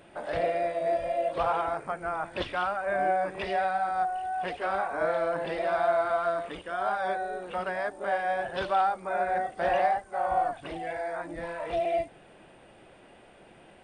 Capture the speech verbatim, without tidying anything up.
Hana hika hiya hika hiya hika karepe va me peko hiya anye